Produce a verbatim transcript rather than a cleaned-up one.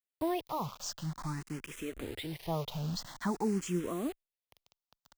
I ask, inquired Mickey Theobald in fell tones, how old you are?